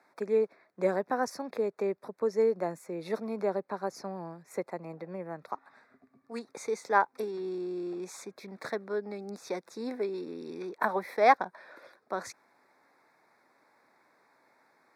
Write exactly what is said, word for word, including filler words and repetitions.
des, des réparations qui a été proposée dans ces journées de réparation cette année deux mille vingt-trois. Oui, c'est cela. Et c'est une très bonne initiative et à refaire parce que